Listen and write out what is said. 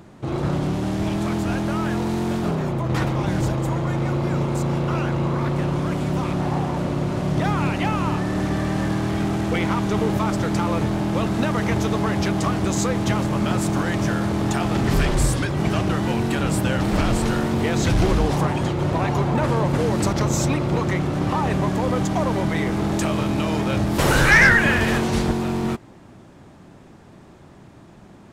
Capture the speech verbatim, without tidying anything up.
Touch that dial. Forget fire central radio news. I'm Rocket Ricky Bach. Yeah, yeah! We have to move faster, Talon. We'll never get to the bridge in time to save Jasmine. Masked Ranger, Talon thinks Smith Thunderbolt get us there faster. Yes, it would, old friend. But I could never afford such a sleek-looking, high-performance automobile. Talon know that... There it is!